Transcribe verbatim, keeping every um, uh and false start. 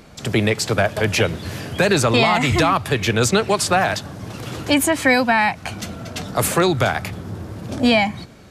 To be next to that pigeon. That is a yeah. la-di-da pigeon, isn't it? What's that? It's a frillback. A frillback? Yeah.